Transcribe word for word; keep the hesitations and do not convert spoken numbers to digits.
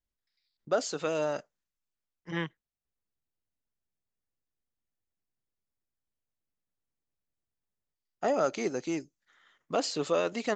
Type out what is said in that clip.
بس ف مم. ايوه اكيد اكيد. بس فدي